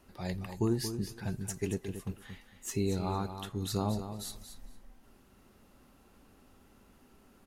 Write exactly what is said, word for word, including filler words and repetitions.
Die beiden größten bekannten Skelette von Ceratosaurus.